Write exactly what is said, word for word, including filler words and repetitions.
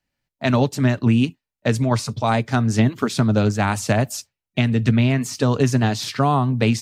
And ultimately, as more supply comes in for some of those assets and the demand still isn't as strong based